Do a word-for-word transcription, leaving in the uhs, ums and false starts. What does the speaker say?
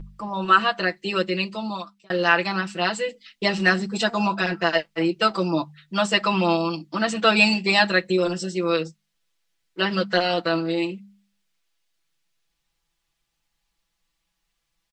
como más atractivo, tienen como que alargan las frases y al final se escucha como cantadito, como, no sé, como un, un acento bien, bien atractivo, no sé si vos lo has notado también.